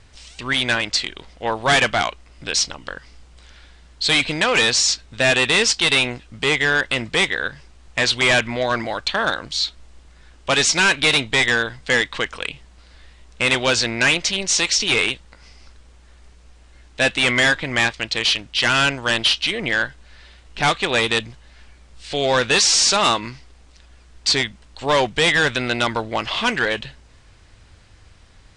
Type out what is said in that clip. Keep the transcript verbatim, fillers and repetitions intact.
three ninety-two, or right about this number. So you can notice that it is getting bigger and bigger as we add more and more terms, but it's not getting bigger very quickly. And it was in nineteen sixty-eight that the American mathematician John Rensch Junior calculated for this sum to grow bigger than the number one hundred,